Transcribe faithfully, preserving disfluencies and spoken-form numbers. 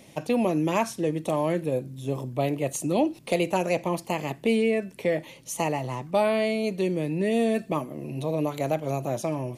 Au mois de mars, le huit un un de, d'Urbain de Gatineau, que les temps de réponse étaient rapides, que ça allait bien, deux minutes. Bon, nous autres, on a regardé la présentation,